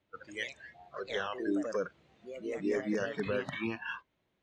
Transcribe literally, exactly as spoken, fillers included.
होती है और यहाँ पे ऊपर ये भी आके बैठती हैं।